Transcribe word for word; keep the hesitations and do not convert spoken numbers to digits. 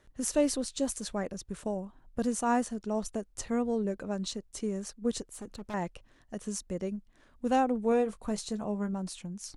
His face was just as white as before, but his eyes had lost that terrible look of unshed tears which had set her back, at his bidding, without a word of question or remonstrance.